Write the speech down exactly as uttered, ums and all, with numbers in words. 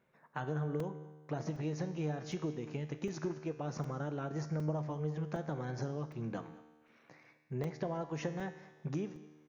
अगर हम लोग क्लासिफिकेशन की हायरार्की को देखें तो किस ग्रुप के पास हमारा लार्जेस्ट नंबर ऑफ ऑर्गेनिज्म था, तो हमारा आंसर होगा किंगडम। नेक्स्ट हमारा क्वेश्चन है गिव